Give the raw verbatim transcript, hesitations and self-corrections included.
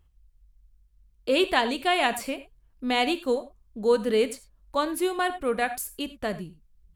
এই তালিকায় আছে ম্যারিকো, গোদরেজ, কনজ্যুমার প্রোডাক্টস ইত্যাদি।